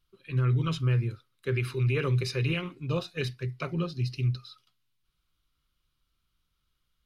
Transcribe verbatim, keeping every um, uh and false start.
en algunos medios, que difundieron que serían dos espectáculos distintos.